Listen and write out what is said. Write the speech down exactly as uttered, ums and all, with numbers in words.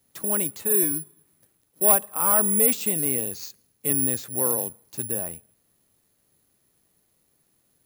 twenty-two what our mission is in this world today.